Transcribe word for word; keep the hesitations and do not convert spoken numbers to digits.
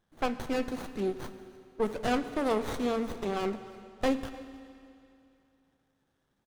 frontier disputes with Amphilochians and